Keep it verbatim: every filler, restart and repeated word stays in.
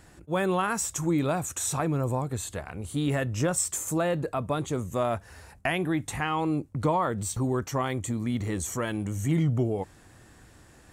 When last we left Simon of Augustan, he had just fled a bunch of uh, angry town guards who were trying to lead his friend Vilboar.